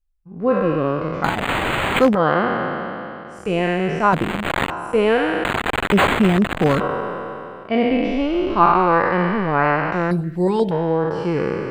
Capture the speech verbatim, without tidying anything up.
would be willing to try. For one, Spam Musabi. Spam is canned pork, and it became popular in Hawaii during World War Two.